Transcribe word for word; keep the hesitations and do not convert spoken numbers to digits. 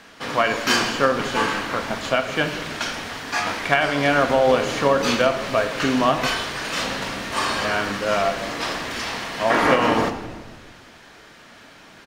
quite a few services for conception. Uh, calving interval is shortened up by two months. And uh, also